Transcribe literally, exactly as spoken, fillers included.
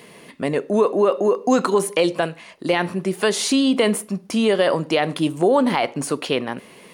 Meine Ur-Ur-Ur-Urgroßeltern lernten die verschiedensten Tiere und deren Gewohnheiten so kennen.